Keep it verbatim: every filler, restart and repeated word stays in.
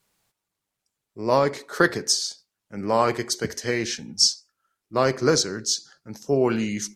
Like crickets and like expectations, like lizards and four-leaf